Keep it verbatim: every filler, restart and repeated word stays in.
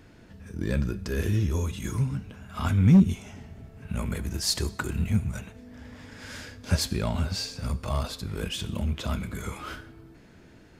At the end of the day, you're you and I'm me. No, maybe there's still good in you, but let's be honest, our past diverged a long time ago.